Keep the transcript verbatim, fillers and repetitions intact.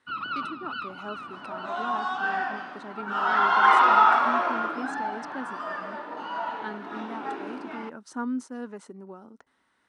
It would not be a healthy kind of life, were it not that I do my very best to make anything of his days pleasant for him, and in that way to be of some service in the world.